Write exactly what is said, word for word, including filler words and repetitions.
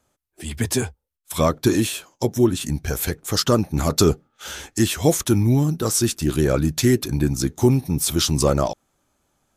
»Wie bitte?« fragte ich, obwohl ich ihn perfekt verstanden hatte. Ich hoffte nur, dass sich die Realität in den Sekunden zwischen seiner